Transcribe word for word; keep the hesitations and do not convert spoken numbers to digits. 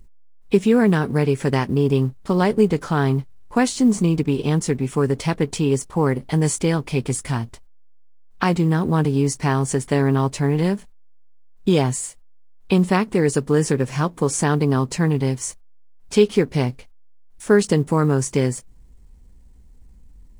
If you are not ready for that meeting, politely decline. Questions need to be answered before the tepid tea is poured and the stale cake is cut. I do not want to use pals. Is there an alternative? Yes. In fact, there is a blizzard of helpful sounding alternatives. Take your pick. First and foremost is